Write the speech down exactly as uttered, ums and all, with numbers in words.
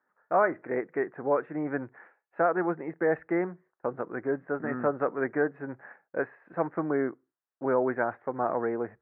Oh, he's great, great to watch, and even Saturday wasn't his best game. Turns up with the goods, doesn't mm. he? Turns up with the goods, and it's something we we always ask for Matt O'Reilly